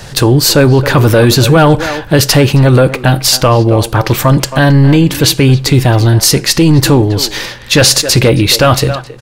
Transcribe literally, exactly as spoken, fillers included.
tools, so we'll cover those as well as taking a look at Star Wars Battlefront and Need for Speed two thousand sixteen tools, just to get you started.